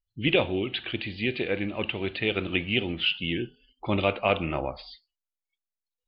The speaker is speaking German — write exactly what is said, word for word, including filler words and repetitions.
Wiederholt kritisierte er den autoritären Regierungsstil Konrad Adenauers.